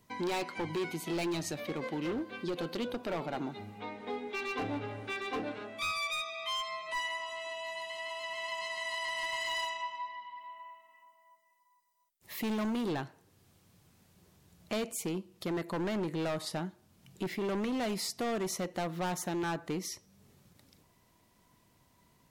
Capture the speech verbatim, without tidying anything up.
Μια εκπομπή της Λένιας Ζαφυροπούλου για το τρίτο πρόγραμμα. Φιλομήλα. Έτσι και με κομμένη γλώσσα η Φιλομήλα ιστόρισε τα βάσανά της